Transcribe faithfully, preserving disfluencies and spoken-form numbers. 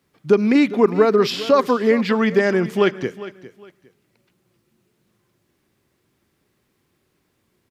The meek would rather suffer injury than inflict it.